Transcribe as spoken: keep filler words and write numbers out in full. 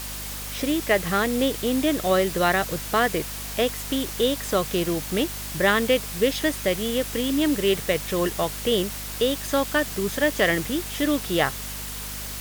श्री प्रधान ने Indian oil द्वारा उत्पादित एक्स पी एक सौ के रूप में ब्रांडेड विश्व स्तरीय प्रीमियम ग्रेड पेट्रोल ऑक्टेन एक सौ का दूसरा चरण भी शुरू किया।